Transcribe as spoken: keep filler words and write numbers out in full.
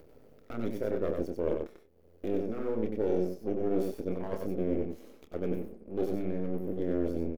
I'm excited about this book is not only because Lee Bruce is an awesome dude. I've been listening to him for years and